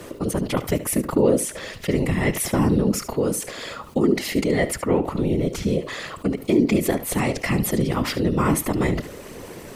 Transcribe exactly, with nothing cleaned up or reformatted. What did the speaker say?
unseren Jobwechselkurs, für den Gehaltsverhandlungskurs und für die Let's Grow Community. Und in dieser Zeit kannst du dich auch für eine Mastermind